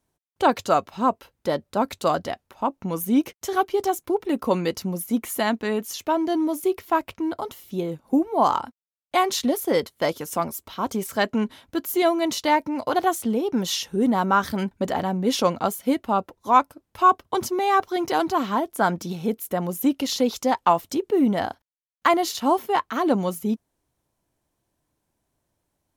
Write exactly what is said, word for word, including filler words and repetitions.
Doktor Pop, der Doktor der Popmusik, therapiert das Publikum mit Musiksamples, spannenden Musikfakten und viel Humor. Er entschlüsselt, welche Songs Partys retten, Beziehungen stärken oder das Leben schöner machen. Mit einer Mischung aus Hip-Hop, Rock, Pop und mehr bringt er unterhaltsam die Hits der Musikgeschichte auf die Bühne. Eine Show für alle Musik-